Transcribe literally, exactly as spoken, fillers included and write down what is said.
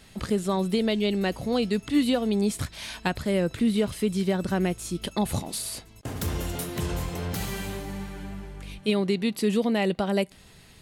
En présence d'Emmanuel Macron et de plusieurs ministres après plusieurs faits divers dramatiques en France. Et on débute ce journal par la